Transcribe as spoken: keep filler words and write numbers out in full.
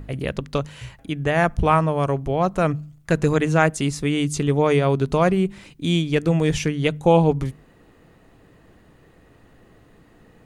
Тобто іде планова робота категоризації своєї цільової аудиторії, і я думаю, що якого б